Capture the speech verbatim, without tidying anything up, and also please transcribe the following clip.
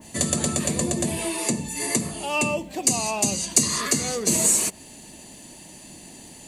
Oh, come on.